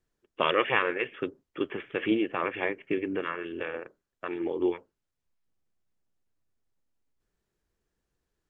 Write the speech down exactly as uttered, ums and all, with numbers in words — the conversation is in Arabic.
تعرفي على ناس وت- وتستفيدي، تعرفي حاجات كتير جدا عن ال- عن الموضوع.